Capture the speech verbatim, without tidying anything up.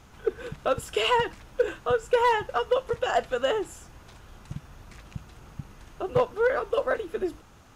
I'm scared! I'm scared! I'm not prepared for this! I'm not, I'm not ready for this